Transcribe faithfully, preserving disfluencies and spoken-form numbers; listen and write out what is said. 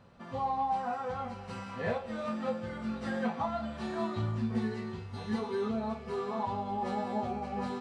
If you're confusing me, honey, you'll lose me, and you'll be left alone.